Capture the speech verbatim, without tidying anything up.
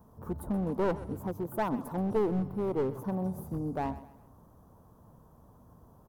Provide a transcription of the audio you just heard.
부총리도 사실상 정계 은퇴를 선언했습니다.